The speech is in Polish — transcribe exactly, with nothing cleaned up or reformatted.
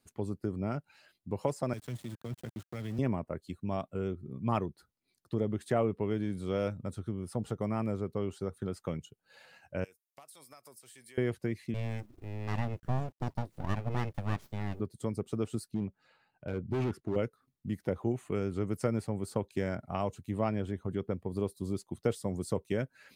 w pozytywne, bo hossa najczęściej kończy, jak już prawie nie ma takich ma, marud, które by chciały powiedzieć, że, znaczy są przekonane, że to już się za chwilę skończy. Patrząc na to, co się dzieje w tej chwili na rynku, to, to argumenty właśnie dotyczące przede wszystkim dużych spółek, big techów, że wyceny są wysokie, a oczekiwania, jeżeli chodzi o tempo wzrostu zysków, też są wysokie,